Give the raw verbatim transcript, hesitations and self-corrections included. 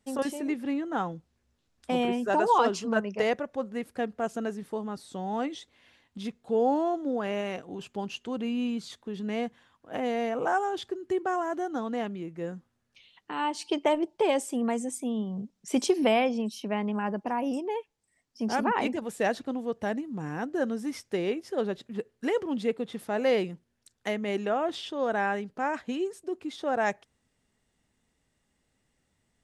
só esse Gente, livrinho, não. Vou é, precisar então da sua ótimo, ajuda amiga. até para poder ficar me passando as informações de como é os pontos turísticos, né? É, lá eu acho que não tem balada, não, né, amiga? Acho que deve ter, assim, mas assim, se tiver, a gente estiver animada pra ir, né? A gente vai. Amiga, você acha que eu não vou estar animada nos States? Eu já te- já- Lembra um dia que eu te falei? É melhor chorar em Paris do que chorar aqui.